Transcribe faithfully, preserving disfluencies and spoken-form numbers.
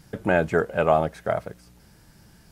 manager at Onyx Graphics.